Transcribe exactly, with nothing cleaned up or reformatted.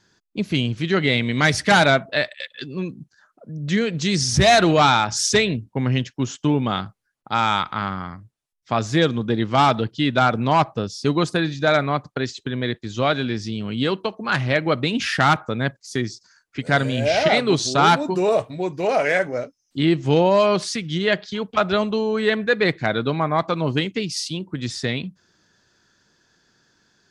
Enfim, videogame. Mas, cara, é, de, de zero a cem, como a gente costuma a, a fazer no derivado aqui, dar notas, eu gostaria de dar a nota para esse primeiro episódio, Alezinho. E eu tô com uma régua bem chata, né? Porque vocês ficaram me enchendo é, o saco. Mudou, mudou a régua. E vou seguir aqui o padrão do I M D B, cara. Eu dou uma nota noventa e cinco de cem.